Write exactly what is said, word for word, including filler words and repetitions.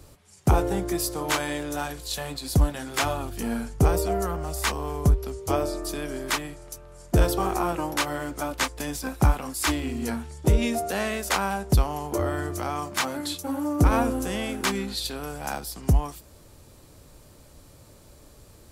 I think it's the way life changes when in love, yeah. I surround my soul with the positivity. That's why I don't worry about the things that I don't see, yeah. These days I don't worry about much. I think we should have some more